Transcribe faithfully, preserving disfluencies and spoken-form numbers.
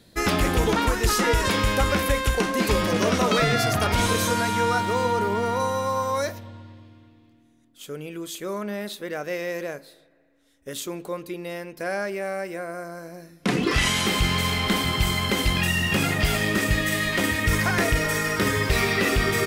Que todo puede ser tan perfecto contigo, todo lo es, hasta mi persona yo adoro. ¿eh? Son ilusiones verdaderas, es un continente, ay, ay, ay.